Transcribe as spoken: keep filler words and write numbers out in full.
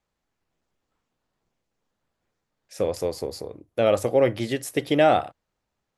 そうそうそうそう。だからそこの技術的な